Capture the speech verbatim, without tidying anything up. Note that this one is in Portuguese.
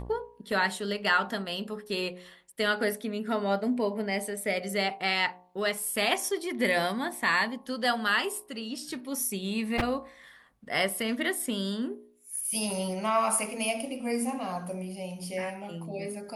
que eu acho legal também, porque tem uma coisa que me incomoda um pouco nessas séries, é, é o excesso de drama, sabe? Tudo é o mais triste possível. É sempre assim. Sim, nossa, é que nem aquele Grey's Anatomy, gente. É uma Ai, coisa